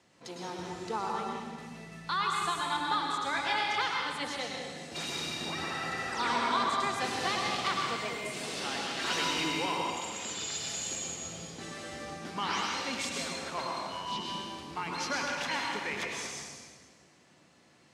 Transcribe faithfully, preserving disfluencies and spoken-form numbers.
Darling, I summon a monster in attack position. My monster's effect activates. I'm cutting you off. My face down call. My trap activates.